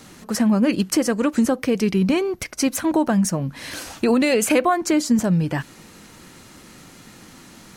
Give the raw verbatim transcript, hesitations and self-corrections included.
그 상황을 입체적으로 분석해드리는 특집 선고방송. 오늘 세 번째 순서입니다.